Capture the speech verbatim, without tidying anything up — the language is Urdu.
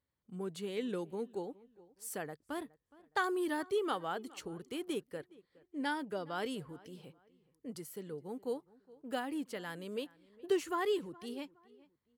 مجھے لوگوں کو سڑک پر تعمیراتی مواد چھوڑتے دیکھ کر ناگواری ہوتی ہے جس سے لوگوں کو گاڑی چلانے میں دشواری ہوتی ہے۔